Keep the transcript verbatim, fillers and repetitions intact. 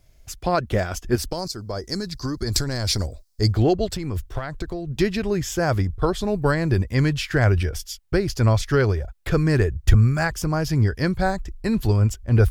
This podcast is sponsored by Image Group International, a global team of practical, digitally savvy personal brand and image strategists based in Australia, committed to maximizing your impact, influence, and authority.